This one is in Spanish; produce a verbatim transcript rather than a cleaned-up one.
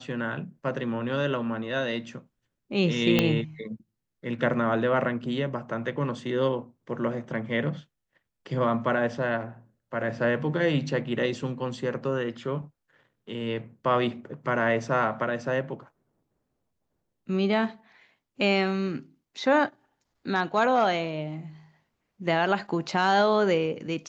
nacional, patrimonio de la humanidad, de hecho. Y Eh, sí, el Carnaval de Barranquilla es bastante conocido por los extranjeros que van para esa, para esa época y Shakira hizo un concierto, de hecho, eh, pa vis- para esa, para esa época. mira, em, yo me acuerdo de, de haberla escuchado de, de